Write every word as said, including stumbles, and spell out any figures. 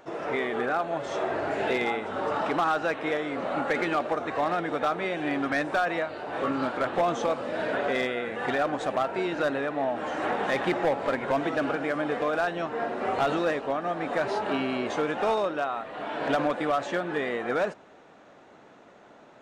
que le damos, eh, que más allá que hay un pequeño aporte económico también en indumentaria con nuestro sponsor, eh, que le damos zapatillas, le damos equipos para que compitan prácticamente todo el año, ayudas económicas y sobre todo la, la motivación de, de ver